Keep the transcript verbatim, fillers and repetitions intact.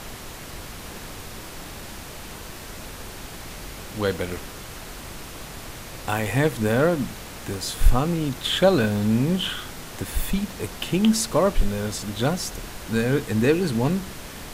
Way better. I have there this funny challenge. Defeat a king scorpion. There's just there, and there is one